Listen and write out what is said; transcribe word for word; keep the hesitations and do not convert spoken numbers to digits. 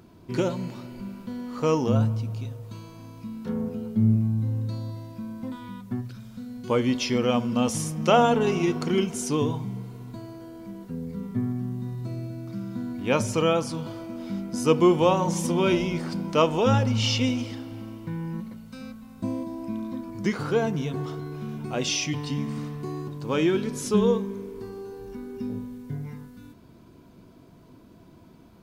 Кам халатики. По вечерам на старое крыльцо я сразу забывал своих товарищей, дыханием ощутив твое лицо.